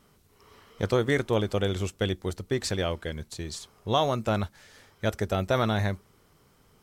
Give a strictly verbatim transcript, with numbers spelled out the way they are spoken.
Ja toi virtuaalitodellisuuspelipuisto Pixeli aukeaa nyt siis lauantaina. Jatketaan tämän aiheen